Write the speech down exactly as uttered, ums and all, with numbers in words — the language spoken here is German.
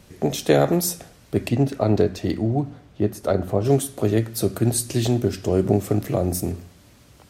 Insektensterbens beginnt an der T U jetzt ein Forschungsprojekt zur künstlichen Bestäubung von Pflanzen.